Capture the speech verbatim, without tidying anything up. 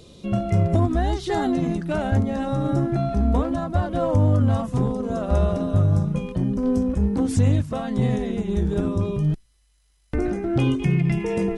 Umeshanikanya, mbona bado una furaha? Usifanye hivyo.